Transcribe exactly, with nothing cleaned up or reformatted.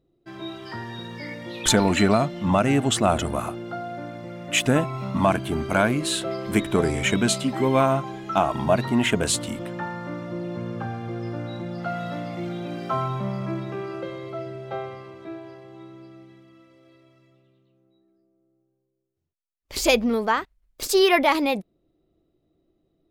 Přeložila Marie Voslářová. Čte Martin Prais, Viktorie Šebestíková a Martin Šebestík. Předmluva Příroda hned.